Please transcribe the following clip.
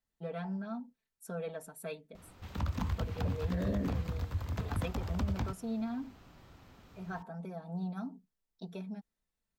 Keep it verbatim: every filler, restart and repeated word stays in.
explorando sobre los aceites, porque leí que el, el aceite también de cocina es bastante dañino y que es mejor